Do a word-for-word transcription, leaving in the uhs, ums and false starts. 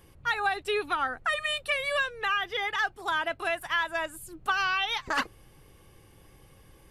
I went too far. I mean, can you imagine a platypus as a spy?